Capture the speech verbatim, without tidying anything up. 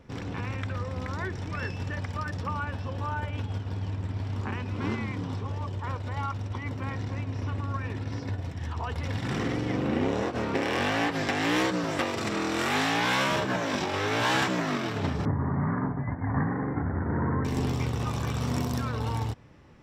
And Ruthless sets my tyres away. And man, talk about give that thing some revs. I just